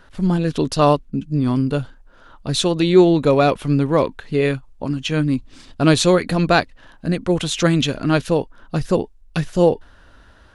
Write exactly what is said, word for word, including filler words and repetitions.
From my little tartan yonder, I saw the yawl go out from the rock here on a journey, and I saw it come back, and it brought a stranger, and I thought, I thought, I thought...